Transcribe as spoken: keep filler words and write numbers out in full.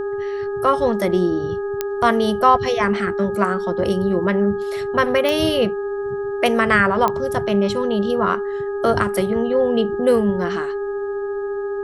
ก็คงจะดีตอนนี้ก็พยายามหาตรงกลางของตัวเองอยู่มันมันไม่ได้เป็นมานานแล้วหรอกเพิ่งจะเป็นในช่วงนี้ที่ว่าเอออาจจะยุ่งยุ่งนิดนึงอะค่ะ